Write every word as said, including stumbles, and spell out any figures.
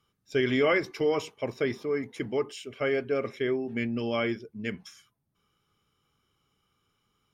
Theuluoedd tos porthaethwy Cibwts Rhaeadr Lliw Minoaidd Nymff.